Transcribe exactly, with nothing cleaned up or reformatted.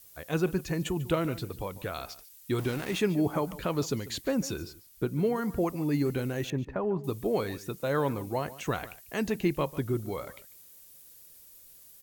as a potential donor to the podcast. Your donation will help cover some expenses, but more importantly, your donation tells the boys that they are on the right track and to keep up the good work.